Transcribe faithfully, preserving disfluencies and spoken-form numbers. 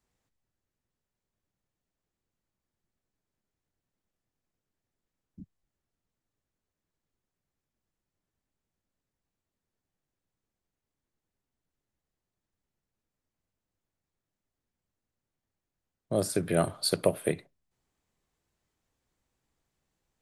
Ah, c'est bien, c'est parfait.